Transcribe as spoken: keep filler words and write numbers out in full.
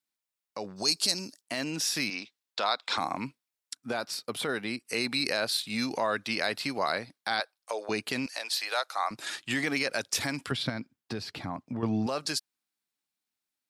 awaken n c dot com. That's absurdity, A B S U R D I T Y, at awaken n c dot com. You're going to get a ten percent discount. We'd love to